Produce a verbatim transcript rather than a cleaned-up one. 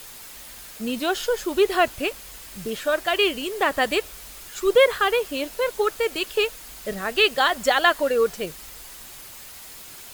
নিজস্ব সুবিধার্থে বেসরকারি ঋণদাতাদের সুদের হারে হেরফের করতে দেখে রাগে গা জ্বালা করে ওঠে।